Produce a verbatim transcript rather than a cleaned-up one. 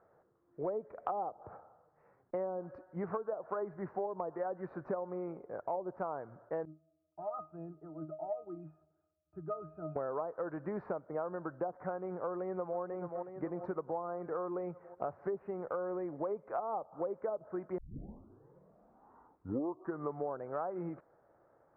Wake up. And you've heard that phrase before. My dad used to tell me all the time. And often it was always to go somewhere, right? Or to do something. I remember duck hunting early in the morning, getting to the blind early, uh, fishing early. Wake up, wake up, sleepy. Work in the morning, right? He